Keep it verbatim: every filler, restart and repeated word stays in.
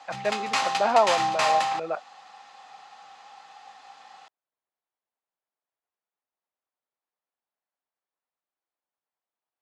الافلام دي بتحبها ولا ولا لا؟